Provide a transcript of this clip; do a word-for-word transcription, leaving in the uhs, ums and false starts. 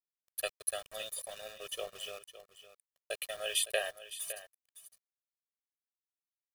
تک و تنهای خانم رو جا به جا و کمرش درد